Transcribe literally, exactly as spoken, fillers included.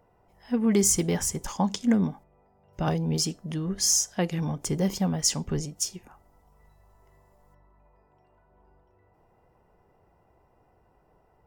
à vous laisser bercer tranquillement par une musique douce agrémentée d'affirmations positives.